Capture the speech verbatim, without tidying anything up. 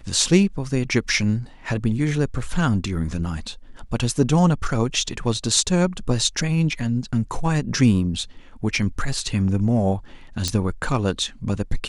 The sleep of the Egyptian had been usually profound during the night, but as the dawn approached it was disturbed by strange and unquiet dreams, which impressed him the more as they were colored by the peculiar